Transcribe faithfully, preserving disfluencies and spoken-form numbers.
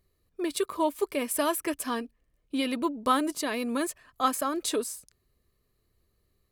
مےٚ چھ خوفک احساس گژھان ییٚلہ بہٕ بنٛد جاین منٛز آسان چھس۔